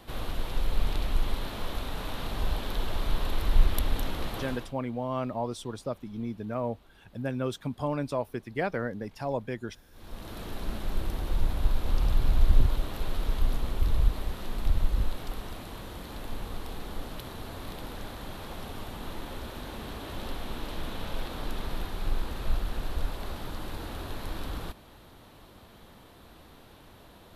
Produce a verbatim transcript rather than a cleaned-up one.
Agenda twenty-one, all this sort of stuff that you need to know. And then those components all fit together and they tell a bigger